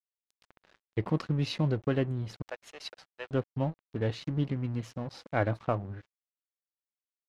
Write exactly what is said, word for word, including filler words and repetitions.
Les contributions de Polanyi sont axées sur son développement de la chimiluminescence à l'infrarouge.